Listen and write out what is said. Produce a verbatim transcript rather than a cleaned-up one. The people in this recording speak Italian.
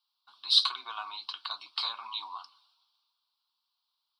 descrive la metrica di Kerr-Newman.